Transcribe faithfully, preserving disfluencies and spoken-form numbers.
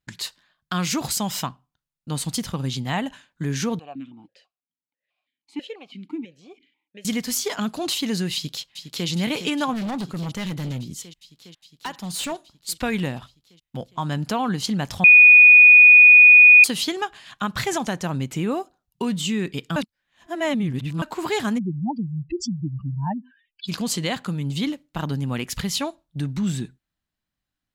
Un jour sans fin, dans son titre original, Le jour de la marmotte. Ce film est une comédie, mais il est aussi un conte philosophique qui a généré énormément de commentaires et d'analyses. Attention, spoiler. Bon, en même temps, le film a trente... Ce film, un présentateur météo, odieux et un... a même eu le du à couvrir un événement dans une petite ville rurale qu'il considère comme une ville, pardonnez-moi l'expression, de bouseux.